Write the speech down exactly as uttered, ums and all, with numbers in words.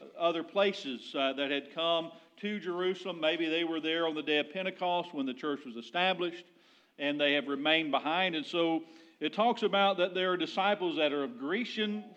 other places uh, that had come to Jerusalem. Maybe they were there on the day of Pentecost when the church was established, and they have remained behind. And so it talks about that there are disciples that are of Grecian